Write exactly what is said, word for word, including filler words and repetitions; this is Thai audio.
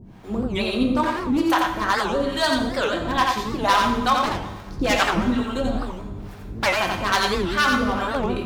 มึงอย่างนี้ต้องรีบจัดการเลยเรื่องมันเกิดเมื่ออาทิตย์ที่แล้วมึงต้องเคลียร์กับมันให้รู้เรื่องมึงไปจัดการเลยห้ามยอมนะเลย